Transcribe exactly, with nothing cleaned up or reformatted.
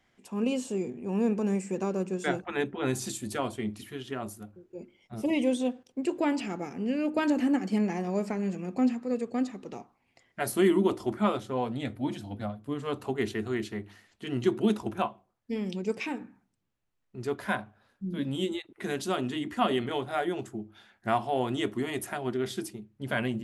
从历史永远不能学到的就对啊，是，不能不可能吸取教训，的确是这样子的。对，嗯，所以就是你就观察吧，你就是观察他哪天来了会发生什么，观察不到就观察不到。哎，所以如果投票的时候你也不会去投票，不会说投给谁投给谁，就你就不会投票，嗯，我就看，你就看，对嗯。你你可能知道你这一票也没有太大用处，然后你也不愿意掺和这个事情，你反正已经。